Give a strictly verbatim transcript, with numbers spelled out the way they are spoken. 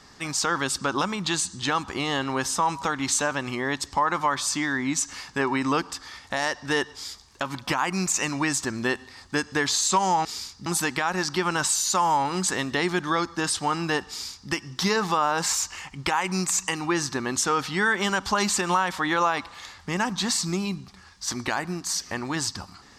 service, but let me just jump in with Psalm thirty-seven here. It's part of our series that we looked at that of guidance and wisdom, that that there's songs that God has given us songs, and David wrote this one that that give us guidance and wisdom. And so if you're in a place in life where you're like, man, I just need some guidance and wisdom,